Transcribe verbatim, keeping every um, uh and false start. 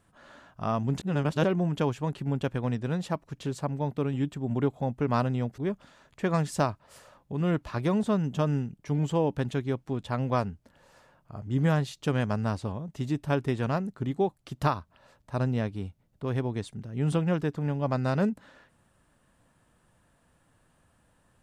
아, 문자는 짧은 문자 오십 원, 긴 문자 백 원이 드는 샵 구칠삼공 또는 유튜브 무료 콩어플 많은 이용이고요. 최강시사 오늘 박영선 전 중소벤처기업부 장관 아, 미묘한 시점에 만나서 디지털 대전환 그리고 기타 다른 이야기 또 해보겠습니다. 윤석열 대통령과 만나는